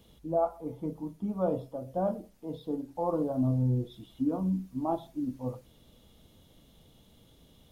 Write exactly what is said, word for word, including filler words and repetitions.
La ejecutiva estatal es el órgano de decisión más importante.